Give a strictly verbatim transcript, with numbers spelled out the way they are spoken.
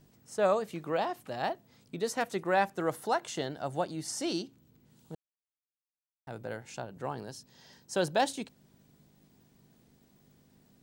So if you graph that, you just have to graph the reflection of what you see. I have a better shot at drawing this. So as best you can,